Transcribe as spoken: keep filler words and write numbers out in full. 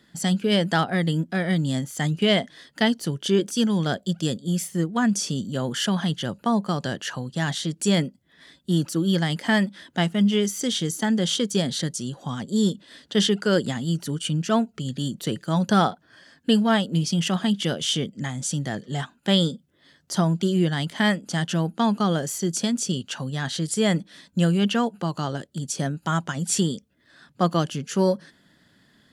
三月到二零二二年三月，该组织记录了 一点一四万起由受害者报告的仇亚事件。以族裔来看， 百分之四十三 的事件涉及华裔，这是各亚裔族群中比例最高的。另外，女性受害者是男性的两倍。从地域来看，加州报告了四千起仇亚事件，纽约州报告了一千八百起。报告指出，